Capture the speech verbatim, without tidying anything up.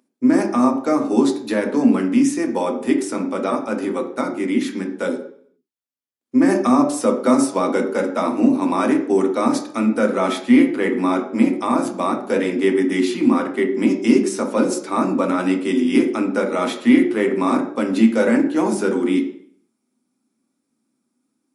मैं आपका होस्ट जैतो मंडी से बौद्धिक संपदा अधिवक्ता गिरीश मित्तल। मैं आप सबका स्वागत करता हूं हमारे पॉडकास्ट अंतर्राष्ट्रीय ट्रेडमार्क में। आज बात करेंगे विदेशी मार्केट में एक सफल स्थान बनाने के लिए अंतर्राष्ट्रीय ट्रेडमार्क पंजीकरण क्यों जरूरी।